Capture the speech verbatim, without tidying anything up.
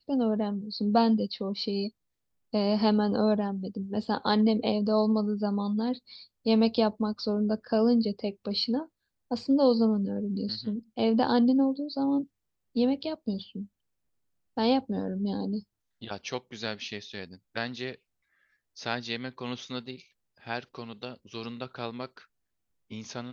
Sen öğrenmiyorsun. Ben de çoğu şeyi e, hemen öğrenmedim. Mesela annem evde olmadığı zamanlar yemek yapmak zorunda kalınca tek başına aslında o zaman Hı hı. öğreniyorsun. Evde annen olduğu zaman yemek yapmıyorsun. Ben yapmıyorum yani. Ya çok güzel bir şey söyledin. Bence sadece yemek konusunda değil, her konuda zorunda kalmak insanın